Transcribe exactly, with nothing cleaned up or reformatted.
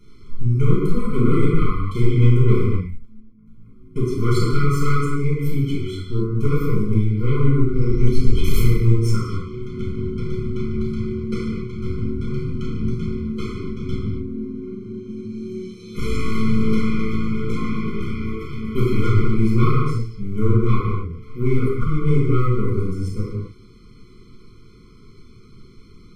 No point away now getting in the way. Its versatile sizing and features will definitely elevate the usage in itself. If you have these lines, no problem. We have pre-made line buildings as well.